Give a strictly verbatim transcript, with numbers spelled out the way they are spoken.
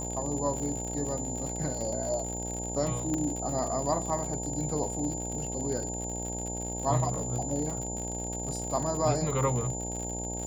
عملوا بقى بيض جبن فاهم. اه في انا انا بعرف اعمل حته دين طبق فول مش طبيعي. يا بعرف نهار اعمل ابيض، طعميه، بس الطعميه بقى لازم ايه، نجربه ده.